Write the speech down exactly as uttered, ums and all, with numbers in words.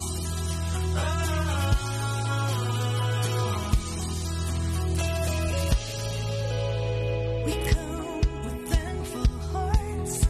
We come with thankful hearts.